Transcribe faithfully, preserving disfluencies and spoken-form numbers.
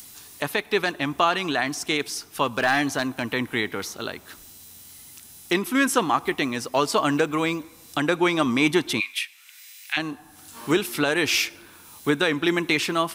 effective and empowering landscapes for brands and content creators alike. Influencer marketing is also undergoing, undergoing a major change and will flourish with the implementation of